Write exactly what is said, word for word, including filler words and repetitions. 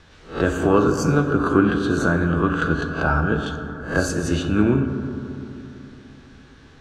Der Vorsitzende begründete seinen Rücktritt damit, dass er sich nun